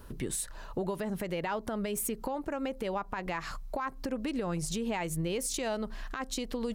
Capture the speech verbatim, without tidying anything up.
O governo federal também se comprometeu a pagar quatro bilhões de reais neste ano a título